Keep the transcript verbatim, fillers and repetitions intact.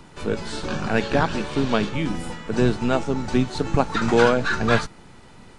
And it got me through my youth, but there's nothing beats a plucking boy. I got